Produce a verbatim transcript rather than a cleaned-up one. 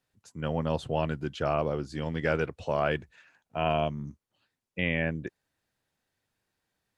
No one else wanted the job. I was the only guy that applied. Um, and